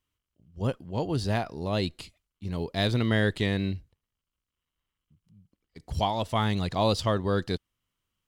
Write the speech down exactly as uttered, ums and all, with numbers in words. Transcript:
what what was that like, you know, as an American, qualifying, like all this hard work to